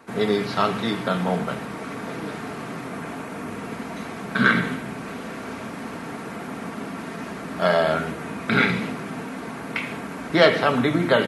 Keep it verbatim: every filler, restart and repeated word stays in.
in his Sankirtan movement. And he had some difficulty